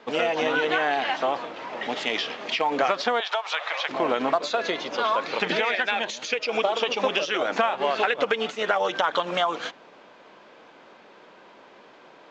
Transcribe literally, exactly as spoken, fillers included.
Nie, nie, nie, nie. Co? Mocniejszy. Wciąga. Zacząłeś dobrze, Kule. No. Na trzeciej ci coś tak. Ty widziałeś, jak na trzecią mu, trzecią uderzyłem. Tak, ale to by nic nie dało i tak. On miał